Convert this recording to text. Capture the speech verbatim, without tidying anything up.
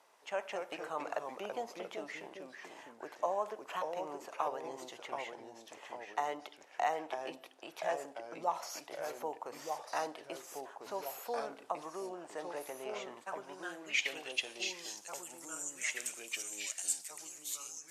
Church has become a big institution with all the trappings of an institution, and and it, it has lost its focus, and it's so full of rules and regulations.